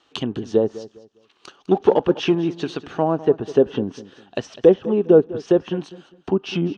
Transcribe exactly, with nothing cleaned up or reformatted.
can possess. Look for opportunities to surprise their perceptions, especially if those perceptions put you